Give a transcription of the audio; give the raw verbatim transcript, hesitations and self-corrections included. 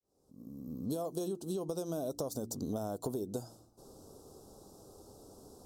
Vi, har, vi, har gjort, vi jobbade med ett avsnitt med covid.